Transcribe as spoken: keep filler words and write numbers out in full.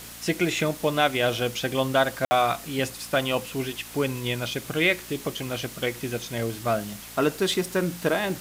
Cykl się ponawia, że przeglądarka jest w stanie obsłużyć płynnie nasze projekty, po czym nasze projekty zaczynają zwalniać. Ale też jest ten trend